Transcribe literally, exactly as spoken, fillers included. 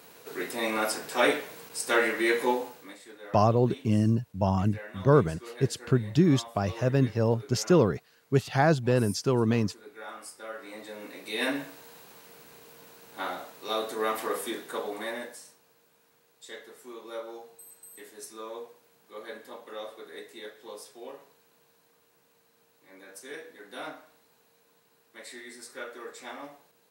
The retaining nuts are tight. Start your vehicle. Make sure they're bottled in bond bourbon. It's produced by Heaven Hill Distillery, which has been and still remains. Start the engine again. Uh, allow it to run for a few couple minutes. Check the fluid level. If it's low, go ahead and top it off with A T F plus four. And that's it. You're done. Make sure you subscribe to our channel.